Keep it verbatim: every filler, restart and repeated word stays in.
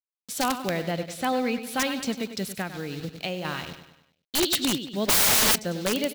Software that accelerates scientific discovery with A I. Each week, we'll discuss the latest